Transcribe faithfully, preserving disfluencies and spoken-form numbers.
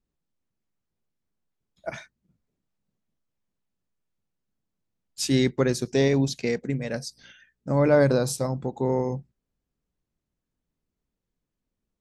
Sí, por eso te busqué de primeras. No, la verdad estaba un poco,